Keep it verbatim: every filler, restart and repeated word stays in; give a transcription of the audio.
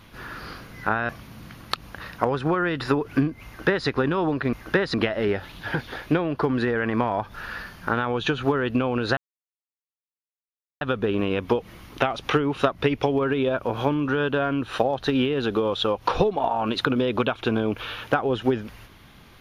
Uh, I was worried that basically no one can basically get here. No one comes here anymore, and I was just worried no one has ever been here, but that's proof that people were here one hundred forty years ago, so come on, it's going to be a good afternoon. That was with